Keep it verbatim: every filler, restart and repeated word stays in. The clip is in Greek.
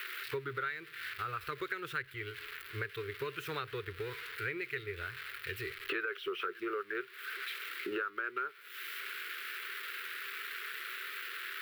Kobe Bryant, αλλά αυτά που έκανε ο Σακίλ με το δικό του σωματότυπο δεν είναι και λίγα, έτσι. Κοίταξε, ο Σακίλ Ονίλ για μένα